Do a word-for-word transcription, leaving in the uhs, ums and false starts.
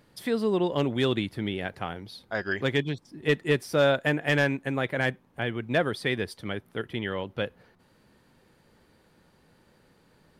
feels a little unwieldy to me at times. I agree. Like it just it it's uh and and and, and like and I I would never say this to my thirteen year old, but